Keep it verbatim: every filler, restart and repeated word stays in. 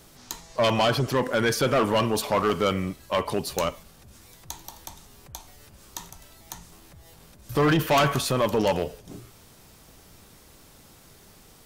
uh, Misanthrope, and they said that run was harder than uh, Cold Sweat. thirty-five percent of the level.